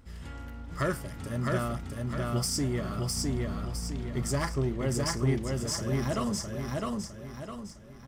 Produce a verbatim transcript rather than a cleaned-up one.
Perfect, and perfect, uh, and uh, we'll see. Uh, we'll see. Uh, we'll see uh, exactly where exactly this leads. Where this leads. I don't. I don't. I don't.